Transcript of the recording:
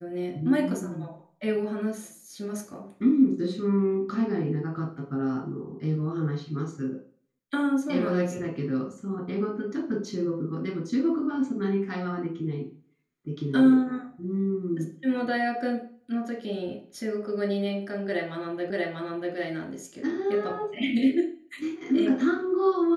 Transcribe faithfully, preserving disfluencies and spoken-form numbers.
よね。うーマイカさんん。は英語を話しますか？うん、私も海外に長かったから、あの、英語を話します。ああ、そう英語だけなんですね。だけど、そう、英語とちょっと中国語。でも中国語はそんなに会話はできないできない。ああ、うーん。私も大学の時に中国語にねんかんぐらい学んだぐらい学んだぐらいなんですけあど、やっぱ あ、ね、なんか英語単語は